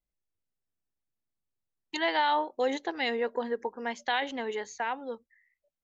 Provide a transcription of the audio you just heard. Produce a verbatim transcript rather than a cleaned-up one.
Que legal. Hoje também, hoje eu acordei um pouco mais tarde, né? Hoje é sábado.